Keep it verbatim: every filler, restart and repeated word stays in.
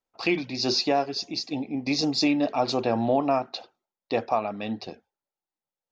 April dieses Jahres ist in, in diesem Sinne also der Monat der Parlamente.